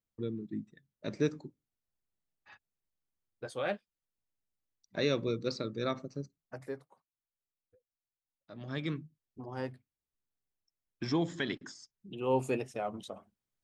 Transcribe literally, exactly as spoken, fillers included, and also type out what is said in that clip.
ريال مدريد يعني اتلتيكو. ده سؤال. ايوه ب- بسأل بيلعب في اتلتيكو. اتلتيكو. مهاجم. مهاجم. جو فيليكس. جو فيليكس يا عم صح.